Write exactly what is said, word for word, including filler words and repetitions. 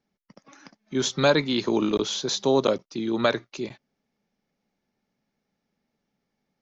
Just märgihullus, sest oodati ju märki.